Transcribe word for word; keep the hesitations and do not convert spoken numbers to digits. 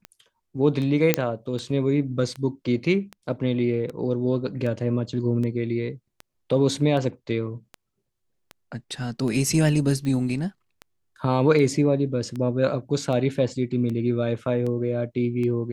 वो दिल्ली का ही था, तो उसने वही बस बुक की थी अपने लिए, और वो गया था हिमाचल घूमने के लिए। तो अब उसमें आ सकते हो। अच्छा, तो एसी वाली बस भी होंगी ना? हाँ, वो एसी वाली बस, वहाँ पे आपको सारी फैसिलिटी मिलेगी, वाईफाई हो गया, टीवी हो